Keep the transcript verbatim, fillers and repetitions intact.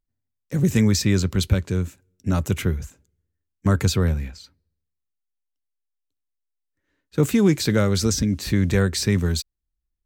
Everything we see is a perspective, not the truth. Marcus Aurelius. So a few weeks ago, I was listening to Derek Sivers,